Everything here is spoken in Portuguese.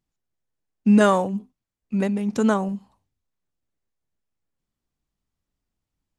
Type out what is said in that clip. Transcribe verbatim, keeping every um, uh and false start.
Não. Memento não.